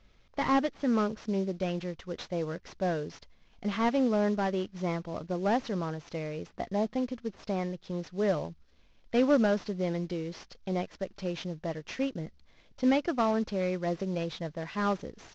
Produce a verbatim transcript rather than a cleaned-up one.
The abbots and monks knew the danger to which they were exposed, and having learned by the example of the lesser monasteries that nothing could withstand the king's will, they were most of them induced, in expectation of better treatment, to make a voluntary resignation of their houses.